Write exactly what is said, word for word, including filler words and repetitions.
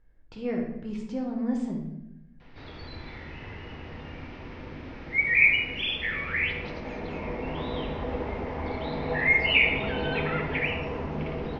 Dear, be still and listen.